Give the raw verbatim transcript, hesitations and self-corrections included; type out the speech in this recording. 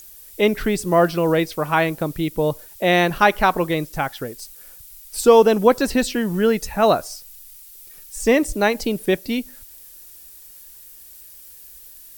increased marginal rates for high-income people, and high capital gains tax rates. So then what does history really tell us? Since nineteen fifty,